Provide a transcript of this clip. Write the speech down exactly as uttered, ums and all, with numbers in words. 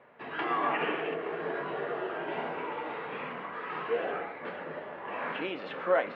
Jesus Christ.